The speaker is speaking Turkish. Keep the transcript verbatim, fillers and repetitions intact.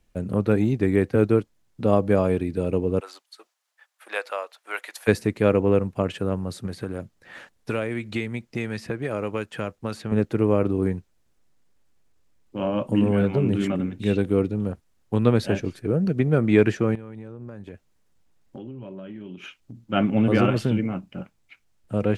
Yani o da iyi de G T A dört daha bir ayrıydı. Arabalar zıp zıp. Flat Out. Work It Fast'teki arabaların parçalanması mesela. Driving Gaming diye mesela bir araba çarpma simülatörü vardı oyun. Aa, Onu bilmiyorum, oynadın mı onu hiç? duymadım Ya da hiç. gördün mü? Onu da mesela çok Evet. seviyorum da bilmiyorum, bir yarış oyunu oynayalım bence. Olur vallahi, iyi olur. Ben onu bir Hazır mısın? araştırayım hatta. Araç